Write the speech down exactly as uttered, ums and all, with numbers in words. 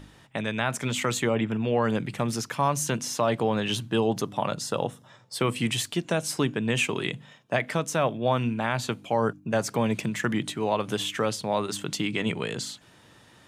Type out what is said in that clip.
And then that's going to stress you out even more, and it becomes this constant cycle, and it just builds upon itself. So if you just get that sleep initially, that cuts out one massive part that's going to contribute to a lot of this stress and a lot of this fatigue anyways.